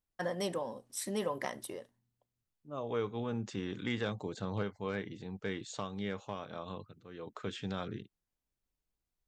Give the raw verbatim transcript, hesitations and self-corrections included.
的那种是那种感觉。那我有个问题，丽江古城会不会已经被商业化，然后很多游客去那里？